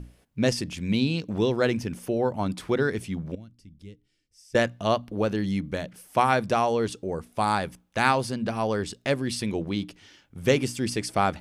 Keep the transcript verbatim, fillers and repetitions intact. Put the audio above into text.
Message me, Will Reddington four, on Twitter if you want to get set up, whether you bet five dollars or five thousand dollars every single week. Vegas three sixty-five